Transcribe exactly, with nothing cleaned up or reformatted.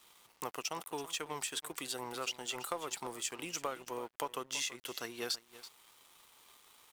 Na początku chciałbym się skupić, zanim zacznę dziękować, mówić o liczbach, bo po to dzisiaj tutaj jest.